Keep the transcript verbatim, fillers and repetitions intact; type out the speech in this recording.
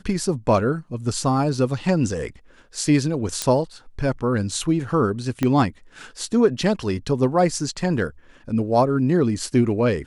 piece of butter of the size of a hen's egg. Season it with salt, pepper, and sweet herbs if you like. Stew it gently till the rice is tender and the water nearly stewed away.